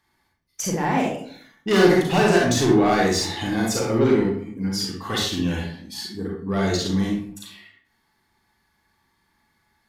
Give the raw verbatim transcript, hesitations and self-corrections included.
today? Yeah, it plays out in two ways, and that's a really good, you know, sort of question you, you raised. I mean,